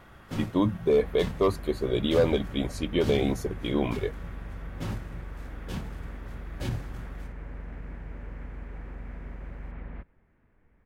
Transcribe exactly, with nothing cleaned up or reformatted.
multitud de efectos que se derivan del principio de incertidumbre.